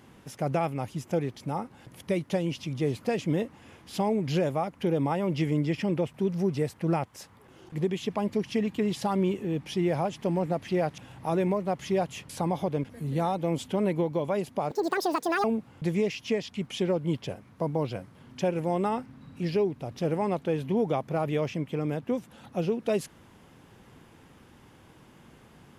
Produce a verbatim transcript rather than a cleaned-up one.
dawna, historyczna. W tej części, gdzie jesteśmy, są drzewa, które mają dziewięćdziesiąt do stu dwudziestu lat. Gdybyście Państwo chcieli kiedyś sami przyjechać, to można przyjechać, ale można przyjechać samochodem. Jadąc w stronę Głogowa jest park. Tam się zaczynają dwie ścieżki przyrodnicze po Boże. Czerwona i żółta. Czerwona to jest długa, prawie osiem kilometrów, a żółta jest